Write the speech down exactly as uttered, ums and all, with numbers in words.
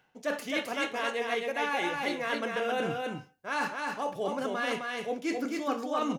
จะทีพนักงานยังไงก็ได้ให้งานมันเดินนะเพราะผมทำไมผมคิดถึงส่วนรวม